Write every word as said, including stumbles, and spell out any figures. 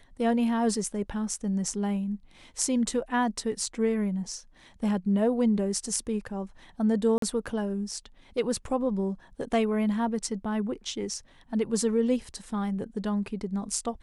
The only houses they passed in this lane seemed to add to its dreariness. They had no windows to speak of, and the doors were closed. It was probable that they were inhabited by witches, and it was a relief to find that the donkey did not stop